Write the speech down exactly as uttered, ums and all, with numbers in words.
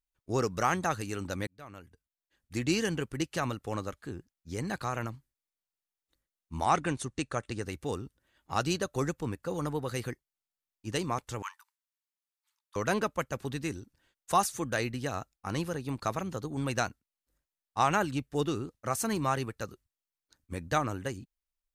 ஒரு பிராண்டாக இருந்த மெக்டானல்டு திடீரென்று பிடிக்காமல் போனதற்கு என்ன காரணம்? மார்கன் சுட்டிக்காட்டியதைப் போல் அதீத கொழுப்புமிக்க உணவு வகைகள். இதை மாற்ற வேண்டும். தொடங்கப்பட்ட புதிதில் ஃபாஸ்ட் ஃபுட் ஐடியா அனைவரையும் கவர்ந்தது உண்மைதான். ஆனால் இப்போது ரசனை மாறிவிட்டது. மெக்டானல்டை